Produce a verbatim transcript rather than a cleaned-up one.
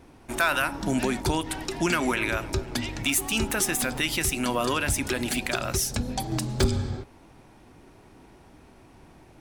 Un boicot, una huelga. Distintas estrategias innovadoras y planificadas.